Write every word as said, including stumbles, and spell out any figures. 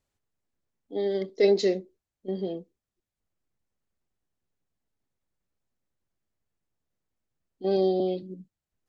Hum, entendi. Uhum, hum.